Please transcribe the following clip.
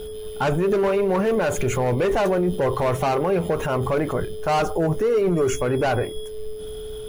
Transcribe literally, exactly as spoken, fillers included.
از دید ما این مهم است که شما بتوانید با کارفرمای خود همکاری کنید تا از عهده این دشواری برآیید.